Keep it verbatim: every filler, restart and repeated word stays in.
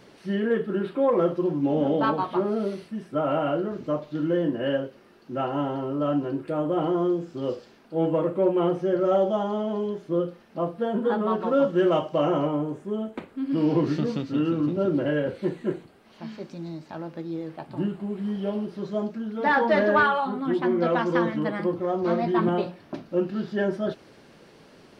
Si les plus la trouvent moche, si ça leur tape sur les nerfs, dans la même cadence, on va recommencer la danse, afin de me crever la panse, toujours sur le mer. Ça, c'est une saloperie de carton. Du coup, Guillaume se sent plus de colère. Tais-toi, on ne chante pas ça maintenant. On est en paix. Un plus sien, ça...